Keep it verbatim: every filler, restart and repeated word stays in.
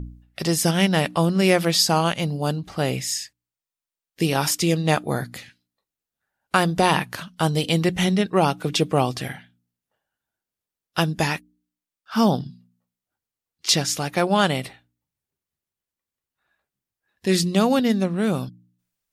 a design I only ever saw in one place, the Ostium Network. I'm back on the independent rock of Gibraltar. I'm back home, just like I wanted. There's no one in the room,